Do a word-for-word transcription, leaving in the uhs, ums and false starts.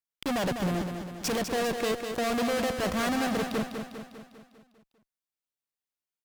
നടക്കുന്നു. ചിലപ്പോഴൊക്കെ ഫോണിലൂടെ പ്രധാനമന്ത്രിക്കും